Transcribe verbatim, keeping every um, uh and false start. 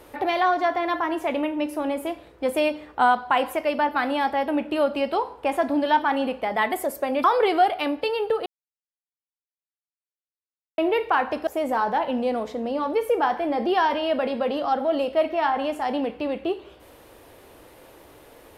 मैला हो जाता है ना पानी सेडिमेंट मिक्स होने से, जैसे पाइप से कई बार पानी आता है तो मिट्टी होती है तो कैसा धुंधला पानी दिखता है, that is suspended. From river emptying into suspended particle से ज्यादा इंडियन ओशन में ही। ऑब्वियस सी बात है, नदी आ रही है बड़ी बड़ी और वो लेकर के आ रही है सारी मिट्टी मिट्टी,